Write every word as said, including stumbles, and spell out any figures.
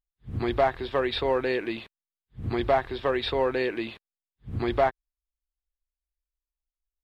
My back is very sore lately. My back is very sore lately. My back